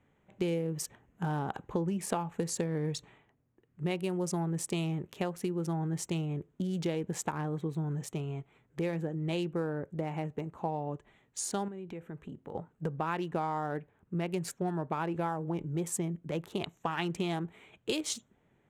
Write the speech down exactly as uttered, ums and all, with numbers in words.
detectives, uh, police officers. Megan was on the stand. Kelsey was on the stand. E J, the stylist, was on the stand. There's a neighbor that has been called. So many different people. The bodyguard, Megan's former bodyguard, went missing. They can't find him. It's